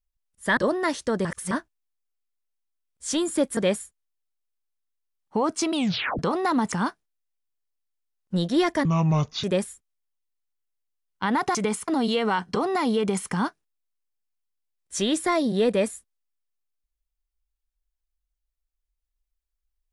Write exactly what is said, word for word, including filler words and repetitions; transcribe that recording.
さん、どんな人ですか？親切です。ホーチミン、どんな町か？賑やかな町です。あなたですの家はどんな家ですか？小さい家です。